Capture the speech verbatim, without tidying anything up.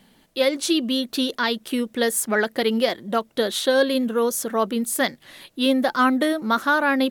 L G B D I Q plus வழக்கறிஞர் doctor Sherlin rose Robinson இந்த ஆண்டு மகாராணி